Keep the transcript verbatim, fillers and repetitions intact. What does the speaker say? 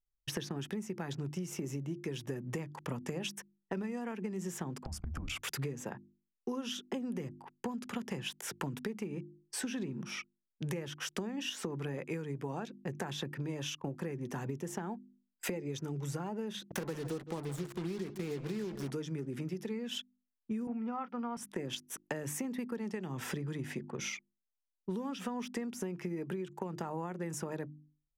Estas são as principais notícias e dicas da DECO Proteste, a maior organização de consumidores portuguesa. Hoje, em deco ponto proteste ponto pt, sugerimos dez questões sobre a Euribor, a taxa que mexe com o crédito à habitação, férias não gozadas, o trabalhador pode usufruir até abril de dois mil e vinte e três e o melhor do nosso teste, a cento e quarenta e nove frigoríficos. Longe vão os tempos em que abrir conta à ordem só era